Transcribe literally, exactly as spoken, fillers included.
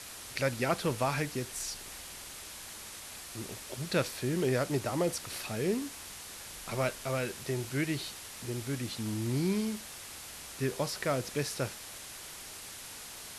Gladiator war halt jetzt ein guter Film. Er hat mir damals gefallen, aber, aber den würde ich, den würde ich nie den Oscar als bester